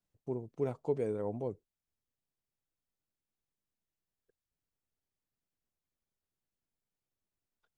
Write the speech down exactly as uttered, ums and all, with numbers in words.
Puro- puras copias de Dragon Ball.